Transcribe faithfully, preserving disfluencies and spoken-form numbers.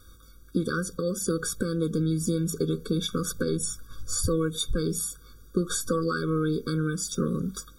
It has also expanded the museum's educational space, storage space, bookstore, library, and restaurant.